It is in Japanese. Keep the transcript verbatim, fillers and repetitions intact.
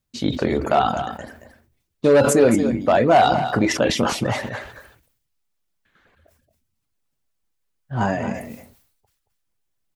しいというか、主張が強い場合は首したりしますね。はい。